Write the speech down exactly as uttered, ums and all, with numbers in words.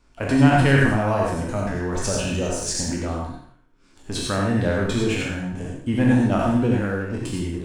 I do not care for my life in a country where such injustice can be done. His friend endeavored to assure him that even if nothing had been heard of the key